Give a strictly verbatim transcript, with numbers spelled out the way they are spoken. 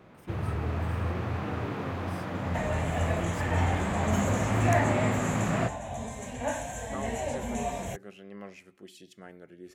Tego, że nie możesz wypuścić minor release